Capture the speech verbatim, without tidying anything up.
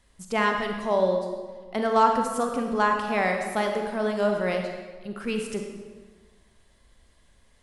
It's damp and cold, and a lock of silken black hair slightly curling over it increased its